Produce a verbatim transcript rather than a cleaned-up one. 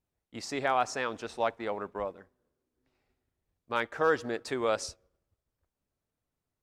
You see how I sound just like the older brother. My encouragement to us